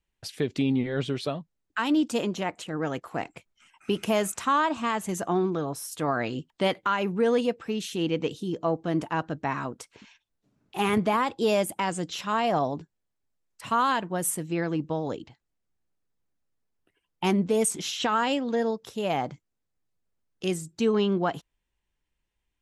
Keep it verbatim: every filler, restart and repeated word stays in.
fifteen years or so? I need to inject here really quick because Todd has his own little story that I really appreciated that he opened up about. And that is, as a child, Todd was severely bullied. And this shy little kid is doing what